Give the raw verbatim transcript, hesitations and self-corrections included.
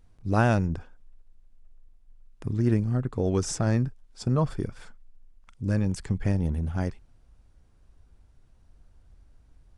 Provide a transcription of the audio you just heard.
Land. The leading article was signed Zinoviev, Lenin's companion in hiding.